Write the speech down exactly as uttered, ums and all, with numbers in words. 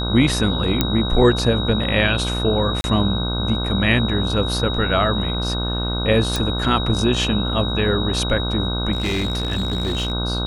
Recently, reports have been asked for from the commanders of separate armies as to the composition of their respective brigades and divisions.